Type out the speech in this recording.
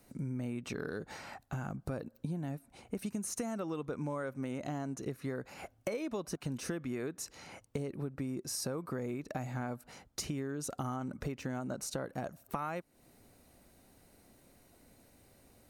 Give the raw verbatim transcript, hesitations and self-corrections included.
major. Uh, but, you know, if, if you can stand a little bit more of me, and if you're able to contribute, it would be so great. I have tiers on Patreon that start at five